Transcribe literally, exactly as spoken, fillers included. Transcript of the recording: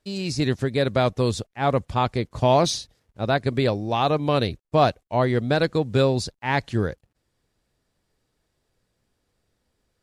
easy to forget about those out-of-pocket costs. Now, that could be a lot of money, but are your medical bills accurate?